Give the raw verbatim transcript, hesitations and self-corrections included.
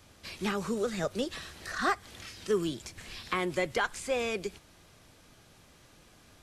Now, who will help me cut the wheat? And the duck said...